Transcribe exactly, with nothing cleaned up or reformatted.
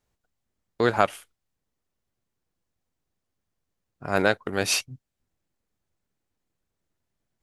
قول حرف. هناكل ماشي.